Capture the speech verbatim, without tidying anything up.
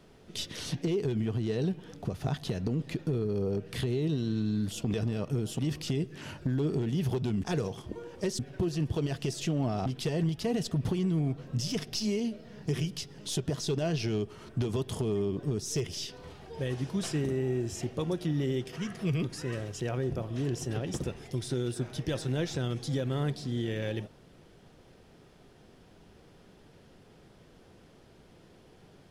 Et euh, Muriel Coiffard qui a donc euh, créé son dernier euh, son livre qui est le euh, livre de Mu. Alors, est-ce que vous posez une première question à Mickaël? Mickaël, est-ce que vous pourriez nous dire qui est Rick, ce personnage euh, de votre euh, série? Bah, du coup, c'est, c'est pas moi qui l'ai écrit, mm-hmm. donc c'est, c'est Hervé Éparpillé, le scénariste. Donc ce, ce petit personnage, c'est un petit gamin qui euh,